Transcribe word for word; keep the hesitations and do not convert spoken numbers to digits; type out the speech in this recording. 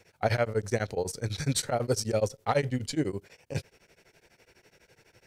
I have examples. And then Travis yells, I do too. And